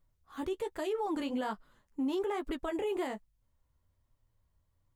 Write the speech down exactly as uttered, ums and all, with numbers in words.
அடிக்க கை ஓங்குறீங்களா? நீங்களா இப்படி பண்றீங்க?